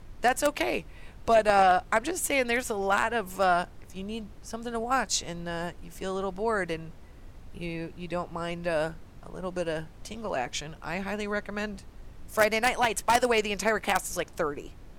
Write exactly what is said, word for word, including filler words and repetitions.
that's okay. But uh, I'm just saying there's a lot of, uh, if you need something to watch and uh, you feel a little bored and you you don't mind uh, a little bit of tingle action, I highly recommend Friday Night Lights. By the way, the entire cast is like thirty.